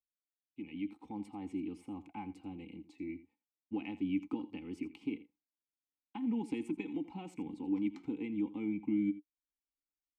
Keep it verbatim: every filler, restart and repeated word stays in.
you know, you could quantize it yourself and turn it into whatever you've got there as your kit. And also, it's a bit more personal as well when you put in your own groove